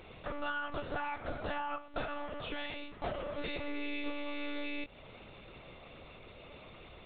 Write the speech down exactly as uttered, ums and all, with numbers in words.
Alarm is like a sound on a train.